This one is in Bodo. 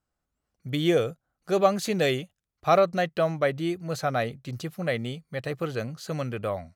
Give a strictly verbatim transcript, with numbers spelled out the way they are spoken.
बियो गोबांसिनै भारतनाट्यम बायदि मोसानाय दिन्थिफुंनायनि मेथाइफोरजों सोमोन्दो दं।